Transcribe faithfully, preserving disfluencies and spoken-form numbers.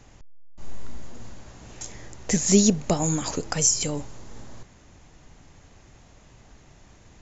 ты заебал нахуй козел